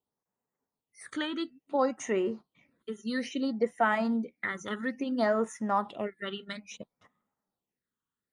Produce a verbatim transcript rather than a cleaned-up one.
Skaldic poetry is usually defined as everything else not already mentioned.